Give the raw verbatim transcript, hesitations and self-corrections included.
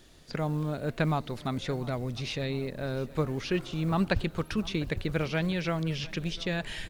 Którą tematów nam się udało dzisiaj poruszyć i mam takie poczucie i takie wrażenie, że oni rzeczywiście